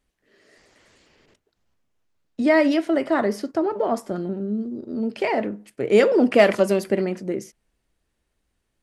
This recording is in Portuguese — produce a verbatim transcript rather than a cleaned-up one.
E aí eu falei, cara, isso tá uma bosta, não, não quero. Tipo, eu não quero fazer um experimento desse.